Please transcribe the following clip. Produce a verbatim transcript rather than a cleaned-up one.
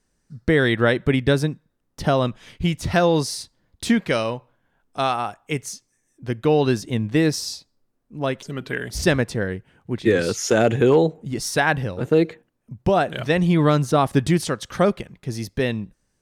buried, right? But he doesn't tell him. He tells Tuco, uh, it's the gold is in this like cemetery, cemetery, which yeah, is yeah, Sad Hill. Yeah, Sad Hill, I think. But yeah. then he runs off. The dude starts croaking because he's been